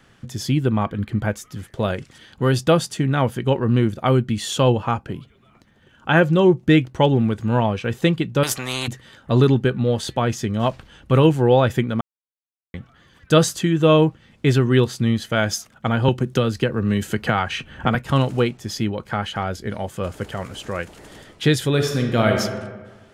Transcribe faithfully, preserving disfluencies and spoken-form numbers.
to see the map in competitive play. Whereas Dust two now, if it got removed, I would be so happy. I have no big problem with Mirage. I think it does need a little bit more spicing up, but overall I think the map is great. Dust two though is a real snooze fest, and I hope it does get removed for Cash, and I cannot wait to see what Cash has in offer for Counter-Strike. Cheers for listening, guys.